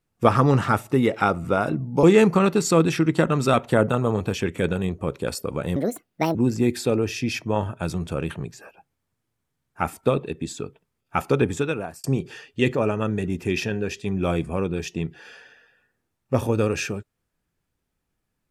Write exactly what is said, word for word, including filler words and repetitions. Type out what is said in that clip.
و همون هفته اول با یه امکانات ساده شروع کردم ضبط کردن و منتشر کردن این پادکست ها و امروز و امروز یک سال و شش ماه از اون تاریخ میگذره. هفتاد اپیزود هفتاد اپیزود رسمی. یک عالمه مدیتیشن داشتیم، لایو ها رو داشتیم و خدا رو شکر